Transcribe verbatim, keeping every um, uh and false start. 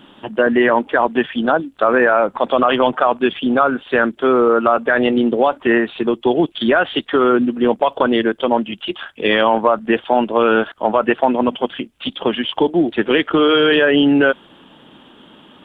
d'aller en quart de finale. Vous savez, quand on arrive en quart de finale, c'est un peu la dernière ligne droite et c'est l'autoroute qu'il y a. C'est que n'oublions pas qu'on est le tenant du titre et on va défendre, on va défendre notre titre jusqu'au bout. C'est vrai qu'il y a une